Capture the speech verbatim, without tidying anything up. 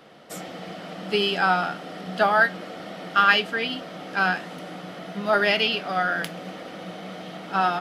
The uh, dark ivory uh, Moretti or uh,